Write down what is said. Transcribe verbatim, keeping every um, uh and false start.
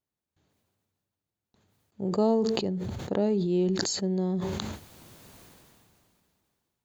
галкин про ельцина